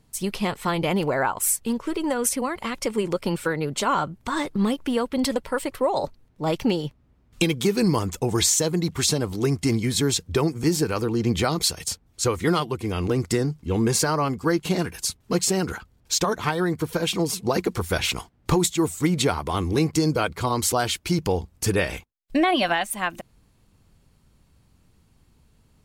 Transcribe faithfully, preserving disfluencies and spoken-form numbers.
you can't find anywhere else, including those who aren't actively looking for a new job, but might be open to the perfect role, like me. In a given month, over seventy percent of LinkedIn users don't visit other leading job sites. So if you're not looking on LinkedIn, you'll miss out on great candidates, like Sandra. Start hiring professionals like a professional. Post your free job on linkedin.com slash people today. Many of us have...